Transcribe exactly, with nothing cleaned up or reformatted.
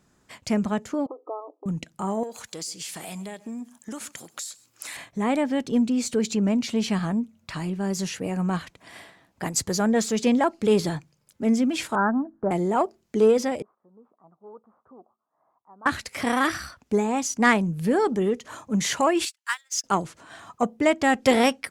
Temperaturrückgang und auch des sich verändernden Luftdrucks. Leider wird ihm dies durch die menschliche Hand teilweise schwer gemacht, ganz besonders durch den Laubbläser. Wenn Sie mich fragen, der Laubbläser ist für mich ein rotes Tuch. Er macht Krach, bläst, nein, wirbelt und scheucht alles auf. Ob Blätter, Dreck